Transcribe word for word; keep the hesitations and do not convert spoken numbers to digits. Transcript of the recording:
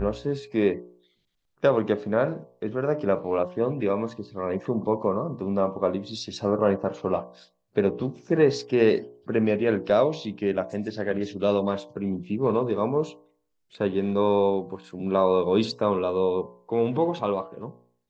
No sé, es que, claro, porque al final es verdad que la población, digamos que se organiza un poco, ¿no? Ante un apocalipsis se sabe organizar sola. Pero ¿tú crees que premiaría el caos y que la gente sacaría su lado más primitivo, ¿no? Digamos, o sea, yendo pues un lado egoísta, un lado como un poco salvaje, ¿no?